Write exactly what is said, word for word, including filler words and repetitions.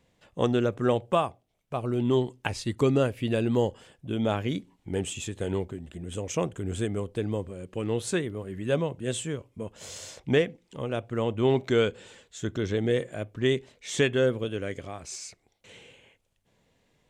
en ne l'appelant pas par le nom assez commun finalement de Marie, même si c'est un nom que, qui nous enchante, que nous aimons tellement prononcer, bon, évidemment, bien sûr. Bon. Mais en l'appelant donc euh, ce que j'aimais appeler chef-d'œuvre de la grâce.